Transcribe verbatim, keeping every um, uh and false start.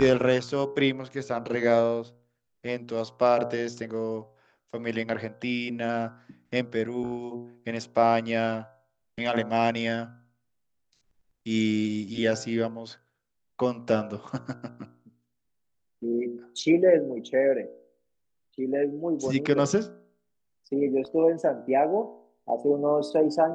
Y del resto, primos que están regados en todas partes. Tengo familia en Argentina, en Perú, en España, en Alemania. Y, y así vamos contando. Y Chile es muy chévere. Chile es muy bonito. ¿Sí conoces? Sí, yo estuve en Santiago hace unos seis años.